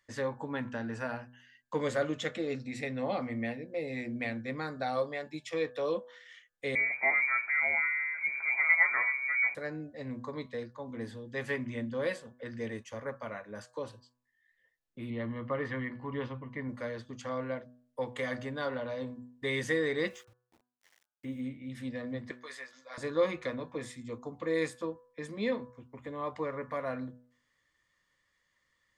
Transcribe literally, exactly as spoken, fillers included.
ese documental, esa, como esa lucha que él dice, no, a mí me han, me, me han demandado, me han dicho de todo. Eh, en, en un comité del Congreso defendiendo eso, el derecho a reparar las cosas. Y a mí me pareció bien curioso porque nunca había escuchado hablar o que alguien hablara de, de ese derecho. Y, y finalmente, pues es, hace lógica, ¿no? Pues si yo compré esto, es mío, pues ¿por qué no va a poder repararlo?